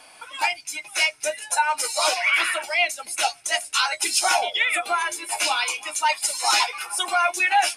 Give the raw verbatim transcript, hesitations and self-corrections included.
Ready, get back, cause it's time to roll. It's some random stuff that's out of control. Surprises flying, cause life's a ride. So ride with us.